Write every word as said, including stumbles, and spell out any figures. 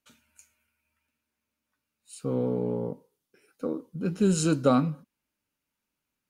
So, so this is done.